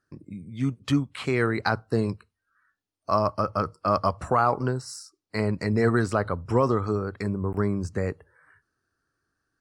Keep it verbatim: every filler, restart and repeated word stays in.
you do carry, I think, uh, a, a, a proudness, and, and there is like a brotherhood in the Marines that